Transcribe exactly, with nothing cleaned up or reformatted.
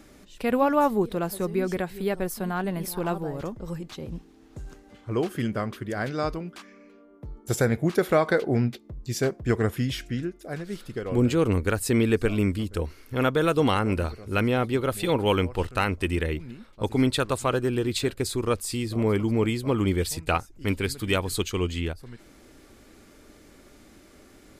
Che ruolo ha avuto la sua biografia personale nel suo lavoro? Hallo, vielen Dank für die Einladung. Das ist eine gute Frage und diese Biografie spielt eine wichtige Rolle. Buongiorno, grazie mille per l'invito. È una bella domanda. La mia biografia ha un ruolo importante, direi. Ho cominciato a fare delle ricerche sul razzismo e l'umorismo all'università, mentre studiavo sociologia.